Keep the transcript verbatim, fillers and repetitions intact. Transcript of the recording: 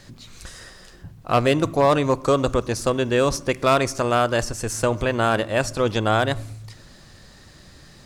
Havendo quórum invocando a proteção de Deus, declaro instalada essa sessão plenária extraordinária